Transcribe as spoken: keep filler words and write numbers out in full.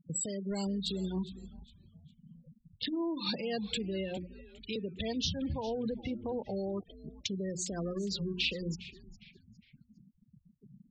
the fairgrounds, you know. To add to their either pension for older people or to their salaries, which is